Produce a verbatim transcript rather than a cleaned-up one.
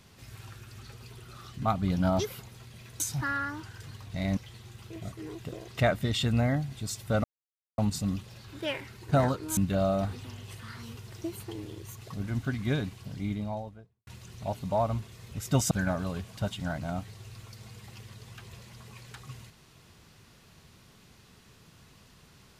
Might be enough. And uh, catfish in there. Just fed them some pellets, and uh, they're doing pretty good. They're eating all of it off the bottom. It's still they're not really touching right now.